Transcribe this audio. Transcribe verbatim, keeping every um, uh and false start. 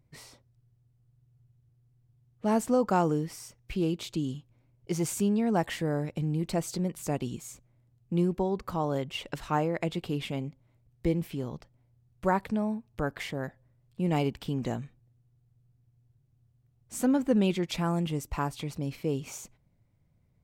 Laszlo Gallus, P H D, is a senior lecturer in New Testament Studies, Newbold College of Higher Education, Binfield, Bracknell, Berkshire, United Kingdom. Some of the major challenges pastors may face